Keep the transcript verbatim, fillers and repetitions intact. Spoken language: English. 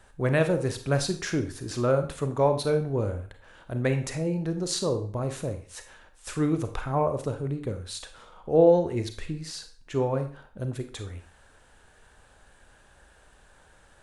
Whenever this blessed truth is learnt from God's own word and maintained in the soul by faith through the power of the Holy Ghost, all is peace, joy, and victory.